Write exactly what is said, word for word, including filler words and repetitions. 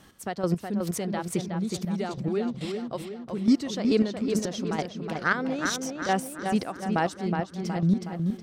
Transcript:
zweitausendfünfzehn darf sich nicht wiederholen. Auf politischer Ebene tut es das schon mal gar nicht. Das sieht auch zum Beispiel Dieter Nied